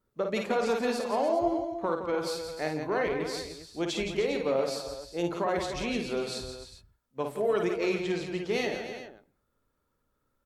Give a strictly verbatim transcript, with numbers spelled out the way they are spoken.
but because of his own purpose and grace, which he gave us in Christ Jesus before the ages began,